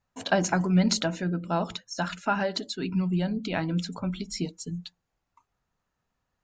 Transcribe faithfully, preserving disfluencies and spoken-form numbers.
Oft als Argument dafür gebraucht, Sachverhalte zu ignorieren, die einem zu kompliziert sind.